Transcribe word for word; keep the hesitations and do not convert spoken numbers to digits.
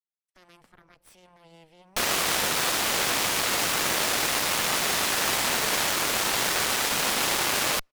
Тема інформаційної війни.